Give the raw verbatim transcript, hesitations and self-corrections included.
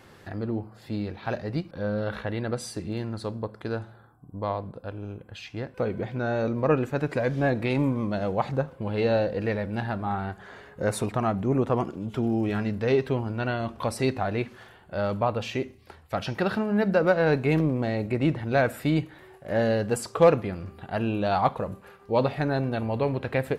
نعمله في الحلقه دي. آه خلينا بس ايه نظبط كده بعض الاشياء. طيب احنا المره اللي فاتت لعبنا جيم واحده وهي اللي لعبناها مع سلطان عبدول، وطبعا انتوا يعني اتضايقتوا ان انا قاسيت عليه بعض الشيء، فعشان كده خلونا نبدا بقى جيم جديد هنلعب فيه ذا سكوربيون العقرب. واضح هنا ان الموضوع متكافئ